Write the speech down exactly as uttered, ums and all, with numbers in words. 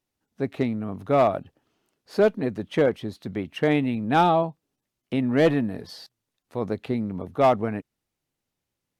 the kingdom of God. Certainly the church is to be training now in readiness for the kingdom of God when it